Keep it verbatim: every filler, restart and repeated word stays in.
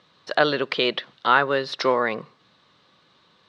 a little kid, I was drawing.